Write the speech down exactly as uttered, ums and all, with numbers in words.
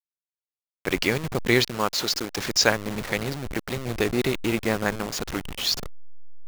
В регионе по-прежнему отсутствуют официальные механизмы укрепления доверия и регионального сотрудничества.